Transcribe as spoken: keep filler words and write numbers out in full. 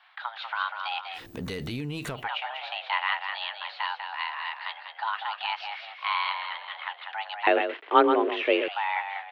comes from the, but the, the unique opportunity that Anthony and myself uh, kind of got, I guess, um, and how to bring about on Monk Street, where